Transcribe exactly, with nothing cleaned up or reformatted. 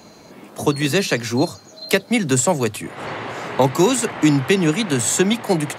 produisait chaque jour quatre mille deux cents voitures. En cause, une pénurie de semi-conducteurs.